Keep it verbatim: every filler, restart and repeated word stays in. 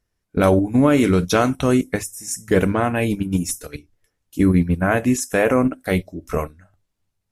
La unuaj loĝantoj estis germanaj ministoj, kiuj minadis feron kaj kupron.